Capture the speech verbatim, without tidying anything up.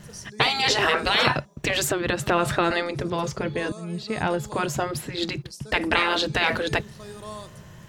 Aj nie, že hambla. Tým, že som vyrastala s chalanmi, mi to bolo skôr prirodzenejšie, ale skôr som si vždy tak brala, že to je akože tak